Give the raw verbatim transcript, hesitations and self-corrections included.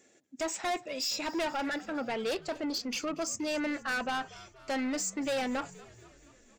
Deshalb, ich habe mir auch am Anfang überlegt, ob wir nicht einen Schulbus nehmen, aber dann müssten wir ja noch